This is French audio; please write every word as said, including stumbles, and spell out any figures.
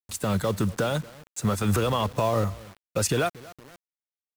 qui était encore tout le temps, ça m'a fait vraiment peur. Parce que là,